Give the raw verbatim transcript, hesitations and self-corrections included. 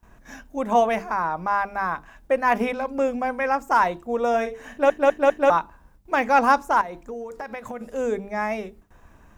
กูโทรไปหามันอ่ะเป็นอาทิตย์แล้วมึงมันไม่รับสายกูเลยแล้วแล้วแล้วมันก็รับสายกูแต่เป็นคนอื่นไง